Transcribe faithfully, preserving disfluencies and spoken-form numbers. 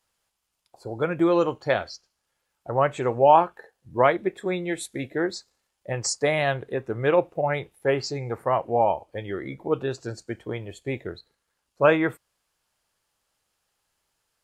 So we're going to do a little test. I want you to walk right between your speakers and stand at the middle point facing the front wall and your equal distance between your speakers. Play your